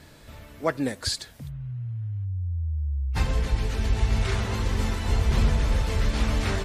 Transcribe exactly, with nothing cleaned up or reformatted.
What next?